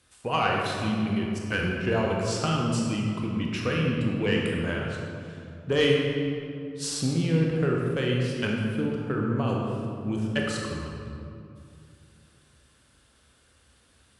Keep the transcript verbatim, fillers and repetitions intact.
five. Sleeping angelic sound sleep could be trained to waken us. They smeared her face and filled her mouth with excrement.